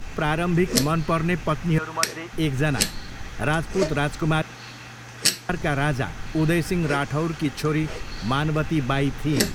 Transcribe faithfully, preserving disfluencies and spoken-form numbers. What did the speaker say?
प्रारम्भिक मनपर्ने पत्नीहरूमध्ये एकजना राजपूत राजकुमारका राजा उदय सिंह राठौरकी छोरी मानवती बाई थिइन्।